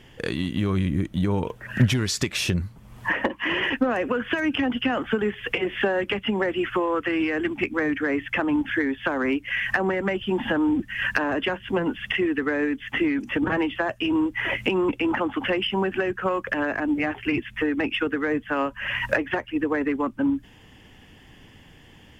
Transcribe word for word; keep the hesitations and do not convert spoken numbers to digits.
your, your, your jurisdiction? Right. Well, Surrey County Council is is uh, getting ready for the Olympic road race coming through Surrey, and we're making some uh, adjustments to the roads to, to manage that in in, in consultation with LOCOG uh, and the athletes to make sure the roads are exactly the way they want them